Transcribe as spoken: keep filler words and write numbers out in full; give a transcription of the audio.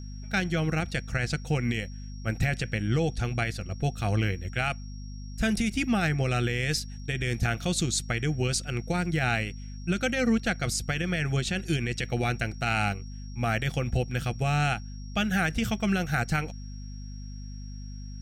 การยอมรับจากใครสักคนเนี่ยมันแทบจะเป็นโลกทั้งใบสำหรับพวกเขาเลยนะครับทันทีที่ไมล์ โมราเลสได้เดินทางเข้าสู่ Spider-Verse อันกว้างใหญ่แล้วก็ได้รู้จักกับ Spider-Man เวอร์ชันอื่นในจักรวาลต่างๆไมล์ได้ค้นพบนะครับว่าปัญหาที่เขากำลังหาทาง